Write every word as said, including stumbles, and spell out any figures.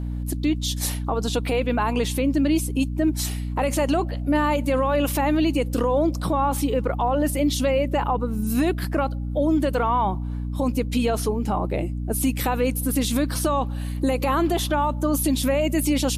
Deutsch, aber das ist okay, beim Englisch finden wir es, Item. Er hat gesagt, schau, wir haben die Royal Family, die thront quasi über alles in Schweden, aber wirklich gerade unten dran kommt die Pia Sundhage. Das ist kein Witz, das ist wirklich so Legendenstatus in Schweden. Sie ist als